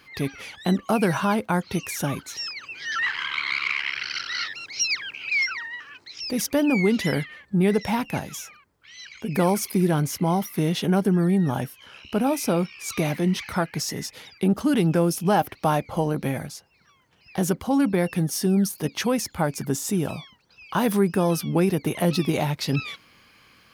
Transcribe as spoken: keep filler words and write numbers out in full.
Arctic and other high Arctic sites. They spend the winter near the pack ice. The gulls feed on small fish and other marine life, but also scavenge carcasses, including those left by polar bears. As a polar bear consumes the choice parts of a seal, ivory gulls wait at the edge of the action